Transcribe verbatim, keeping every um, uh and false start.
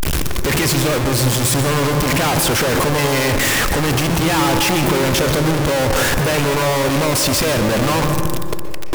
perché si sono, si sono rotti il cazzo, cioè come, come G T A cinque che a un certo punto vengono rimossi i server, no?